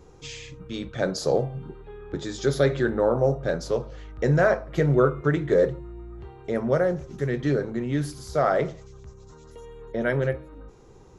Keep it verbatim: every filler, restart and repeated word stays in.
H B pencil, which is just like your normal pencil, and that can work pretty good. And what I'm going to do, I'm going to use the side, and I'm going to